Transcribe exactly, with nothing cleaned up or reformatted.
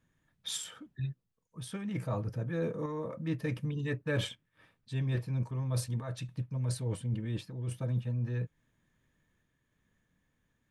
Su- Suni kaldı tabii. O bir tek Milletler Cemiyeti'nin kurulması gibi, açık diploması olsun gibi, işte ulusların kendi